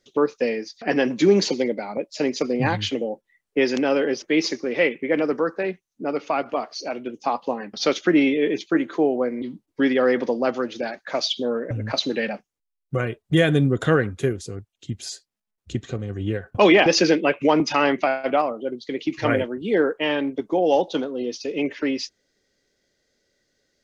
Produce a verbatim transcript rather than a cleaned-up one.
birthdays, and then doing something about it, sending something mm-hmm. actionable is another, is basically, hey, we got another birthday, another five bucks added to the top line. So it's pretty, it's pretty cool when you really are able to leverage that customer, mm-hmm. customer data. Right. Yeah. And then recurring too. So it keeps, keeps coming every year. Oh yeah. This isn't like one time five dollars. It's going to keep coming right. every year. And the goal ultimately is to increase